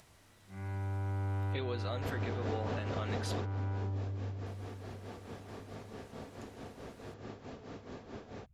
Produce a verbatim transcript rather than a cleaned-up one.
It was unforgivable and unexplainable.